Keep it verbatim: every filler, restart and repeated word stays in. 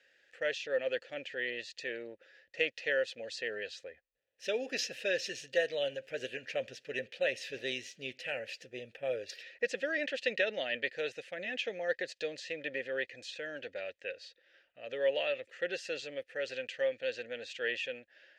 pressure on other countries to take tariffs more seriously. So August the first is the deadline that President Trump has put in place for these new tariffs to be imposed. It's a very interesting deadline because the financial markets don't seem to be very concerned about this. Uh, there are a lot of criticism of President Trump and his administration